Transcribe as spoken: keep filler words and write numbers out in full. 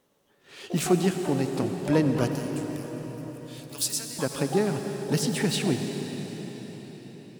Il faut dire qu'on est en pleine bataille. Dans ces années d'après-guerre, la situation est